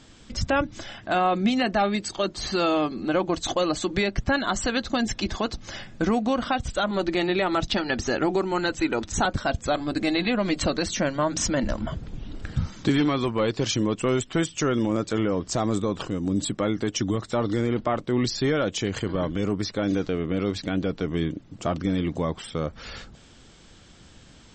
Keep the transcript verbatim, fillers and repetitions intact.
და მინდა დავიწყოთ როგორც ყველა სუბიექტთან, ასევე თქვენც კითხოთ, როგორ ხართ წარმოდგენილი ამ არჩევნებზე, როგორ მონაწილეობთ, სად ხართ წარმოდგენილი, რომ იცოდეს ჩვენმა მსმენელმა. დიდი მადლობა ეთერში მოწვევისთვის. ჩვენ მონაწილეობთ სამოცდაოთხივე მუნიციპალიტეტში, გვაქვს წარდგენილი პარტიული სია, რაც შეეხება მერობის კანდიდატები, მერობის კანდიდატები წარდგენილი გვაქვს